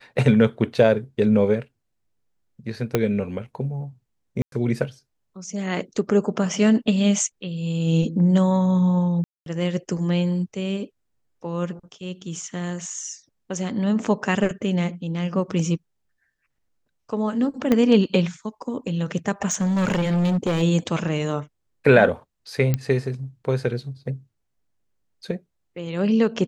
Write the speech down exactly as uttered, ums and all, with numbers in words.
el no escuchar y el no ver. Yo siento que es normal como insegurizarse. O sea, tu preocupación es eh, no perder tu mente porque quizás, o sea, no enfocarte en, a- en algo principal, como no perder el, el foco en lo que está pasando realmente ahí a tu alrededor, ¿no? Claro, sí, sí, sí, sí, puede ser eso, sí, sí. Pero es lo que